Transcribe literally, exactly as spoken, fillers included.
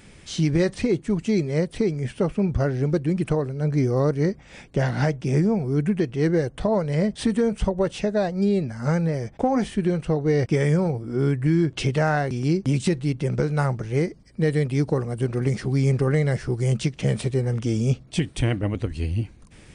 집에 새 쭉지네 새니 속숨 바르름바 둥기 토르는 거요래 야가 개용 의도대 제베 토네 수준 속바 체가니 나네 콩 수준 속에 개용 의도 제다이 익제디 템블 남브레 내든 디고는 좀 롤링 슈긴 롤링나 슈긴 직텐 세대 남기 직텐 배모답게